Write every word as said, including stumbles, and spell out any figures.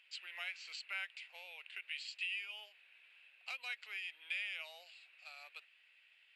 So we might suspect, oh, it could be steel. Unlikely nail, uh, but